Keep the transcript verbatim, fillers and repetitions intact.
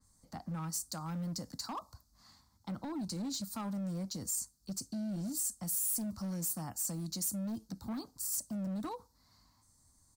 that nice diamond at the top, and all you do is you fold in the edges. It is as simple as that. So you just meet the points in the middle